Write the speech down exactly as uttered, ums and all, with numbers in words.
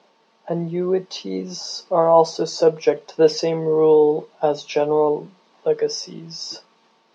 Annuities are also subject to the same rule as general legacies.